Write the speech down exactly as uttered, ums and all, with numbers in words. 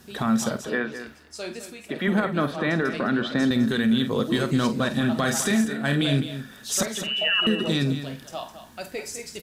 concept is, if you have no standard for understanding good and evil, if you have no, and by standard I mean such in